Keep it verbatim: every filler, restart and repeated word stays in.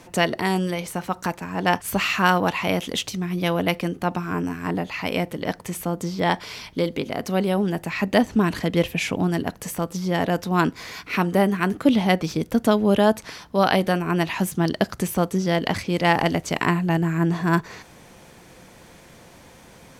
الآن ليس فقط على الصحة والحياة الاجتماعية ولكن طبعا على الحياة الاقتصادية للبلاد. واليوم نتحدث مع الخبير في الشؤون الاقتصادية رضوان حمدان عن كل هذه التطورات وأيضا عن الحزمة الاقتصادية الأخيرة التي أعلن عنها